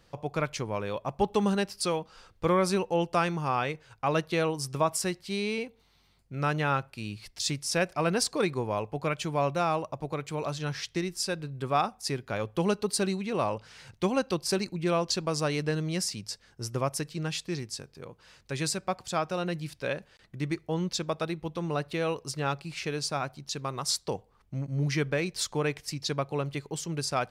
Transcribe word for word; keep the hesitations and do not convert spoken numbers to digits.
a pokračoval, jo. A potom hned co? Prorazil all time high a letěl z dvaceti na nějakých třicet, ale neskorigoval, pokračoval dál a pokračoval až na čtyřicet dva cirka, jo. Tohle to celý udělal. Tohle to celý udělal třeba za jeden měsíc, z dvaceti na čtyřicet, jo. Takže se pak, přátelé, nedivte, kdyby on třeba tady potom letěl z nějakých šedesáti třeba na sto. Může být s korekcí třeba kolem těch osmdesáti